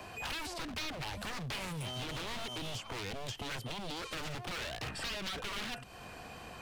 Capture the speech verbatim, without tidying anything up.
Houston B. Michael B. You're inexperienced, you must be new in the prayer. Say, Michael, I have